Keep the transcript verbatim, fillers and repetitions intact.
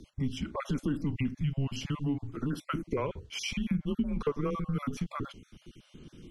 Deci acesta este obiectivul și îl vom respecta și nu vom încadra în ținta